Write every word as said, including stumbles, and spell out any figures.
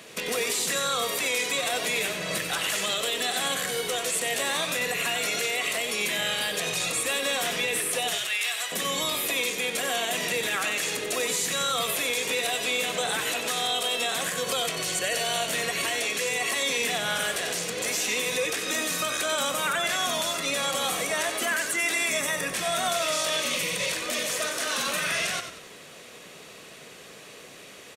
والشوفي بأبيض أحمرنا أخضر سلام الحي لحيانا سلام يسار يهطوفي بمد العين والشوفي بأبيض أحمرنا أخضر سلام الحي لحيانا تشيلك بالفخر عيون يا راية تعتليها الكون.